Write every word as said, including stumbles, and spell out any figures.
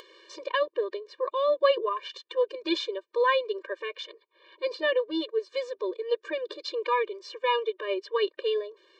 and outbuildings were all whitewashed to a condition of blinding perfection, and not a weed was visible in the prim kitchen garden surrounded by its white paling.